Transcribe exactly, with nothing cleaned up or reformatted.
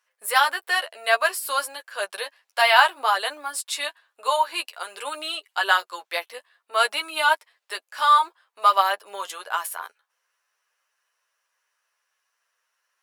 زیادٕ تر نٮ۪بر سوزنہٕ خٲطرٕ تیار مالن منٛز چھِ گوہٕکۍ أنٛدروٗنی علاقو پٮ۪ٹھٕ مٲدِنیات تہٕ خام مواد موٗجوٗد آسان۔